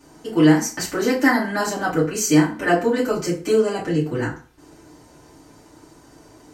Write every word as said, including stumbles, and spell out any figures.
Les pel·lícules es projecten en una zona propícia per al públic objectiu de la pel·lícula.